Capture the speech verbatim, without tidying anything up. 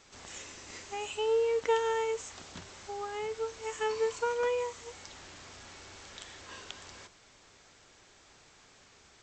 I hate you guys. Why do I have this on my head?